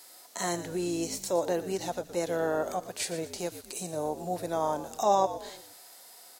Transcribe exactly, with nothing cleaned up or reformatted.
and we thought that we'd have a better opportunity of, you know, moving on up